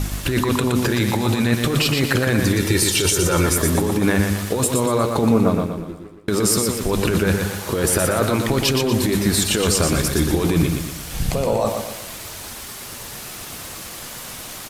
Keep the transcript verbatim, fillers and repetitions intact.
Prije gotovo tri godine, točnije krajem dvije tisuće sedamnaeste. godine, osnovala komunalno za svoje potrebe koje je sa radom počelo u dvije tisuće osamnaestoj. godini. To je ovako.